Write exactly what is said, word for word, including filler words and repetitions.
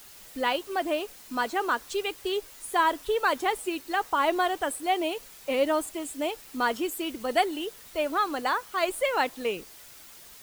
फ्लाइटमध्ये माझ्या मागची व्यक्ती सारखी माझ्या सीटला पाय मारत असल्याने एअर होस्टेसने माझी सीट बदलली तेव्हा मला हायसे वाटले.